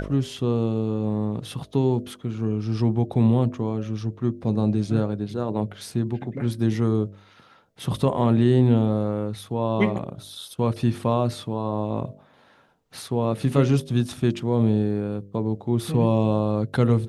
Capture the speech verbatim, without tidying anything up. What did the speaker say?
Plus, euh, surtout parce que je, je joue beaucoup moins, tu vois, je joue plus pendant des heures et des heures, donc c'est C'est beaucoup clair. plus des jeux, surtout en ligne, euh, Oui, soit, soit FIFA, soit, soit FIFA oui. juste vite fait, tu vois, mais euh, pas beaucoup, Mhm. soit Call of